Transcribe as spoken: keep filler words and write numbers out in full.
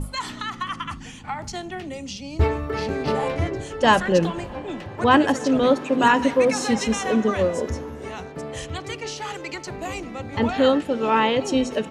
Dublin, one of the most remarkable cities in the world, and home for varieties of